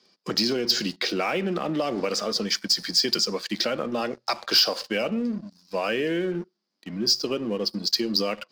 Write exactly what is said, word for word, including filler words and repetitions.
Und die soll jetzt für die kleinen Anlagen, wobei das alles noch nicht spezifiziert ist, aber für die kleinen Anlagen abgeschafft werden, weil die Ministerin, weil das Ministerium sagt,